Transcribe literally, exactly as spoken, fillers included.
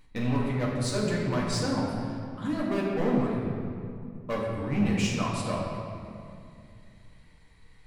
In looking up the subject myself, I have read only of greenish nostoc.